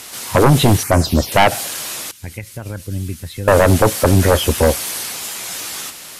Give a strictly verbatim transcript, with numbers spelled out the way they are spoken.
Alguns instants més tard, aquesta rep una invitació de Gandalf per un ressopó.